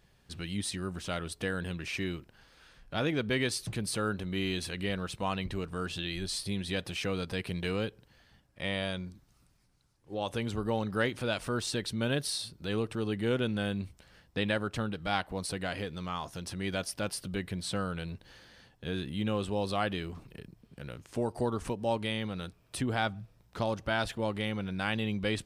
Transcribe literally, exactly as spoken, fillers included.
but U C Riverside was daring him to shoot. I think the biggest concern to me is, again, responding to adversity. This team's yet to show that they can do it. And while things were going great for that first six minutes, they looked really good, and then they never turned it back once they got hit in the mouth. And to me, that's that's the big concern. And uh, you know as well as I do, in a four-quarter football game and a two-half college basketball game and a nine-inning baseball